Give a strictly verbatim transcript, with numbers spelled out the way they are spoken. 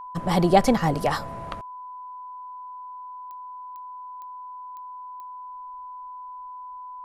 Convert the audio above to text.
مهنيات عالية.